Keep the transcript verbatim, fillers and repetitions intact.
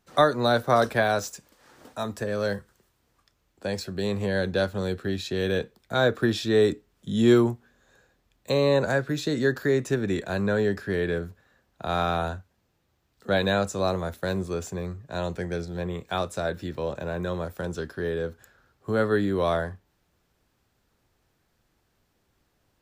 Art and Life Podcast. I'm Taylor. Thanks for being here. I definitely appreciate it. I appreciate you, and I appreciate your creativity. I know you're creative. Uh, right now, it's a lot of my friends listening. I don't think there's many outside people, and I know my friends are creative. Whoever you are,